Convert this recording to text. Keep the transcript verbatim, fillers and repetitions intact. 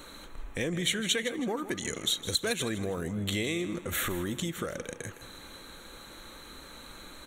And be sure to check out more videos, especially more Game Freaky Friday.